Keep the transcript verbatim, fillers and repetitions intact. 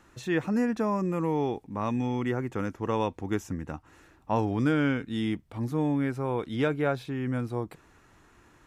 다시 한일전으로 마무리하기 전에 돌아와 보겠습니다. 아, 오늘 이 방송에서 이야기하시면서